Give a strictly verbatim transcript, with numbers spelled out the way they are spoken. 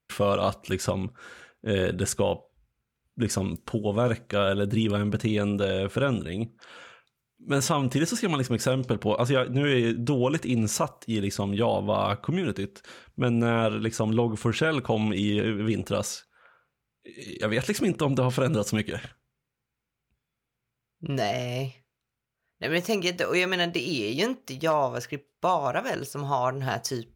för att liksom eh, det ska liksom påverka eller driva en beteendeförändring. Men samtidigt så ser man liksom exempel på, alltså jag nu är jag dåligt insatt i liksom Java-communityt, men när liksom log four shell kom i vintras, jag vet liksom inte om det har förändrats så mycket. Nej. Nej, men jag tänker inte, och jag menar det är ju inte JavaScript bara väl som har den här typ,